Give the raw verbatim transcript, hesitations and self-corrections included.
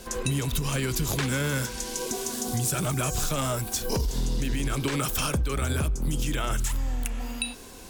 میام تو حیاط خونه میزنم لبخند، میبینم دو نفر دارن لب میگیرن.